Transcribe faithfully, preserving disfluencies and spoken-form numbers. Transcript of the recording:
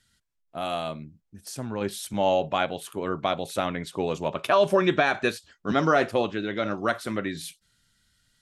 Um, it's some really small Bible school or Bible sounding school as well. But California Baptist, remember I told you they're going to wreck somebody's